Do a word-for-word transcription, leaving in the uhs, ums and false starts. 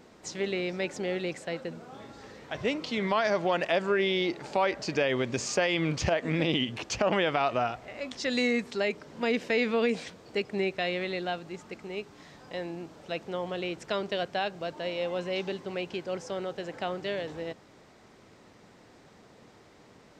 It really makes me really excited. I think you might have won every fight today with the same technique. Tell me about that. Actually, it's like my favorite technique. I really love this technique. And like normally it's counter-attack, but I was able to make it also not as a counter, as a